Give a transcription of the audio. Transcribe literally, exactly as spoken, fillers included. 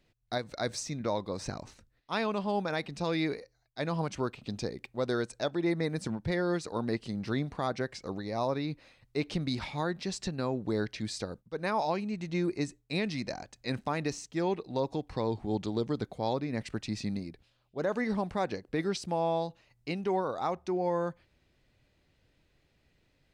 I've I've seen it all go south. I own a home, and I can tell you, I know how much work it can take. Whether it's everyday maintenance and repairs or making dream projects a reality, it can be hard just to know where to start. But now all you need to do is Angie that and find a skilled local pro who will deliver the quality and expertise you need. Whatever your home project, big or small, indoor or outdoor,